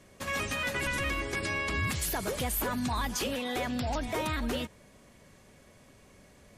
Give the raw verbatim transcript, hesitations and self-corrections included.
सबके समझिले मोडया में